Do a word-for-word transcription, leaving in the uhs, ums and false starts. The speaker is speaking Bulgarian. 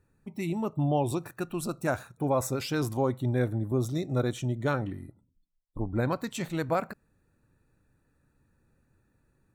имат мозък като за тях. Това са шест двойки нервни възли, наречени ганглии. Проблемът е, че хлебарката